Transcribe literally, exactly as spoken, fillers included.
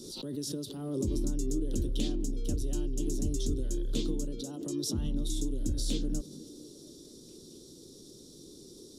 Record sales power levels not neuter. Put the cap in the caps, yeah, niggas ain't shooter. Coco with a job, promise I ain't no shooter. Super no.